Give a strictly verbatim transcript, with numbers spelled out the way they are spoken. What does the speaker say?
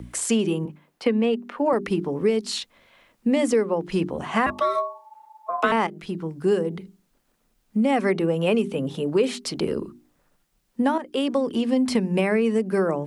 succeeding to make poor people rich, miserable people happy, bad people good, never doing anything he wished to do, not able even to marry the girl